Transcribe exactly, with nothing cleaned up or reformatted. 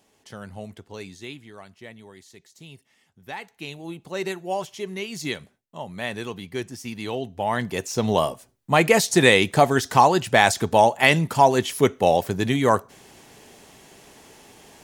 turn home to play Xavier on January sixteenth. That game will be played at Walsh Gymnasium. Oh man, it'll be good to see the old barn get some love. My guest today covers college basketball and college football for the New York